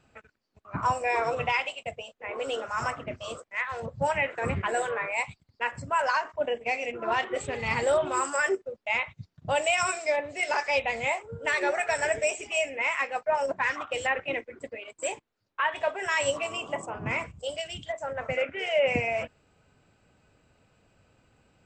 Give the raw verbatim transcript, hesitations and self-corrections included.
அவங்க அவங்க டேடி கிட்ட பேசினேன், ஐ மீன் எங்க மாமா கிட்ட பேசினேன். அவங்க போன் எடுத்தோடனே ஹலோன்னாங்க. நான் சும்மா லாக் போடுறதுக்காக ரெண்டு வார்த்தை சொன்னேன், ஹலோ மாமான்னு கூப்பிட்டேன். உடனே அவங்க வந்து லாக் ஆயிட்டாங்க. நான் அதுக்கப்புறம் கொஞ்ச நாள் பேசிட்டே இருந்தேன். அதுக்கப்புறம் அவங்க ஃபேமிலிக்கு எல்லாருக்கும் எனக்கு பிடிச்சு போயிடுச்சு. அதுக்கப்புறம் நான் எங்க வீட்டுல சொன்னேன். எங்க வீட்டுல சொன்ன பிறகு